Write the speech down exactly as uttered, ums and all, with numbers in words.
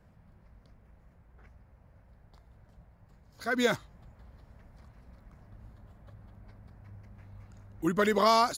Très bien. Oublie pas les bras.